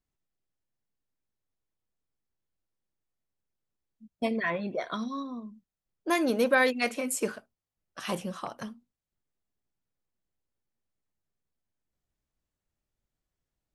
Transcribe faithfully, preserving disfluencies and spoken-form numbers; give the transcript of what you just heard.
偏南一点哦。那你那边儿应该天气很还挺好的。